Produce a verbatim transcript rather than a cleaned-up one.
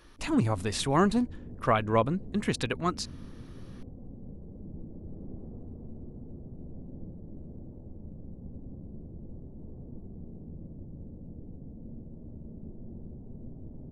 "Tell me of this, Warrenton," cried Robin, interested at once.